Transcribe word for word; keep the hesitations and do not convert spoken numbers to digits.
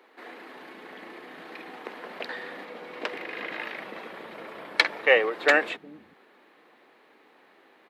Okay, we're turning.